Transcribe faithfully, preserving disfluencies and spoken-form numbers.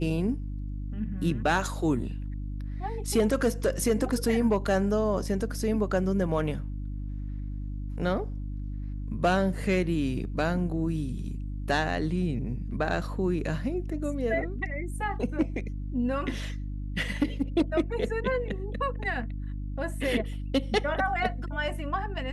uh-huh. y Bajul. Siento que estoy, siento que estoy invocando, siento que estoy invocando un demonio, ¿no? Banjeri, Bangui, Talin, Bajui. Ay, tengo miedo. Exacto. No, no me suena ninguna. O sea, yo la voy a, como decimos en Venezuela.